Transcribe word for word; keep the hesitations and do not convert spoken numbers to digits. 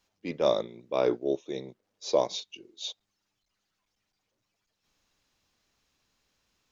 be done by wolfing sausages.